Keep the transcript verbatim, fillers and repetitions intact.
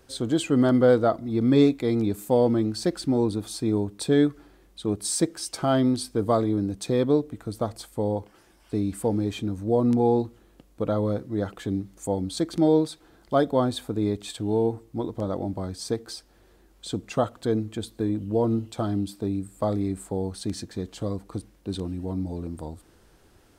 So just remember that you're making, you're forming six moles of C O two, so it's six times the value in the table because that's for the formation of one mole, but our reaction forms six moles. Likewise for the H two O, multiply that one by six, subtracting just the one times the value for C six H twelve because there's only one mole involved.